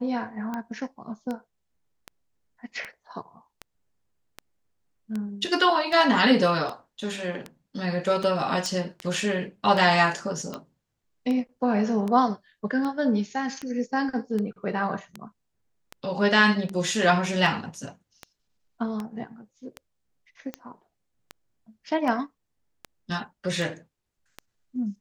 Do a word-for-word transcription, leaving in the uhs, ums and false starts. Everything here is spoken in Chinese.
哎呀，然后还不是黄色，还吃草。嗯，这个动物应该哪里都有，就是每个州都有，而且不是澳大利亚特色。哎，不好意思，我忘了，我刚刚问你三是不是三个字，你回答我什么？我回答你不是，然后是两个字。嗯，两个字，吃草的山羊。啊，不是。嗯。